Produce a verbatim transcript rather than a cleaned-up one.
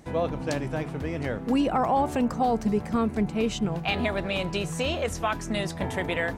Welcome, Sandy. Thanks for being here. We are often called to be confrontational. And here with me in D C is Fox News contributor